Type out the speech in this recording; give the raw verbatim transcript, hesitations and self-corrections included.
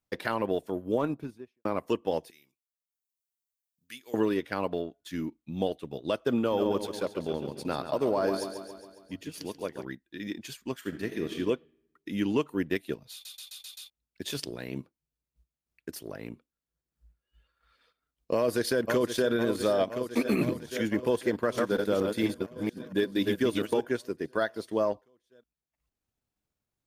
accountable for one position on a football team be overly accountable to multiple. Let them know what's acceptable and what's not. Otherwise, you just look like a re- it just looks ridiculous. You look you look ridiculous. It's just lame. It's lame. Well, as I said, Coach said in his uh, excuse me post-game presser that uh, the team that he feels they're focused, that they practiced well.